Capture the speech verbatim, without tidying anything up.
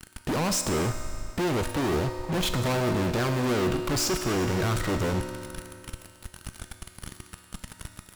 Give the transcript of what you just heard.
The ostler, being a fool, rushed violently down the road, vociferating after them.